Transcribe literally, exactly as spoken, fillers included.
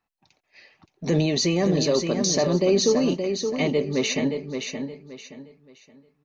The museum is open seven days a week, and admission